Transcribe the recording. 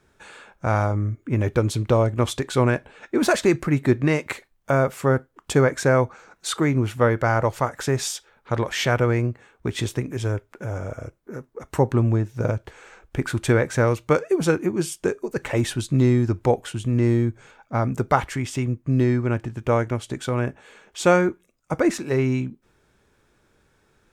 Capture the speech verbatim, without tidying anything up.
Um, you know, done some diagnostics on it. It was actually a pretty good nick uh, for a two X L. The screen was very bad off axis, had a lot of shadowing, which I think is a uh, a problem with uh, Pixel two X Ls. But it was a it was the, the case was new, the box was new, um, the battery seemed new when I did the diagnostics on it. So I basically